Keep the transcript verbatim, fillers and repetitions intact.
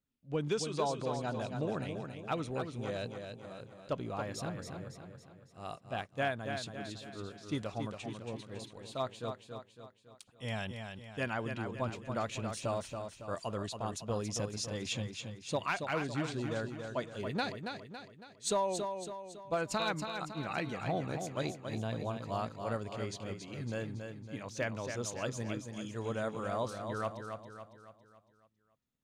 when this when was this all was going on that morning, morning, I was working, I was working at, at uh, W I S M. Uh, back then, I used to produce for Steve the Homer Trees World's Greatest Sports Talk Show. And then I would do a bunch of production and stuff for other responsibilities at the station. So I, I was usually there quite late at night. So by the time, you know, I get home, it's late, late night, one o'clock, whatever the case may be. And then, you know, Sam knows this life, and you eat or whatever else, and you're up, you're up, you're up, you're up, you're up.